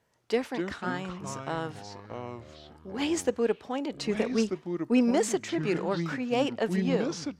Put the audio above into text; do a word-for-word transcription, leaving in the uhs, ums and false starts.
different, different kinds, kinds of, of ways the Buddha pointed to that we, we misattribute or create a view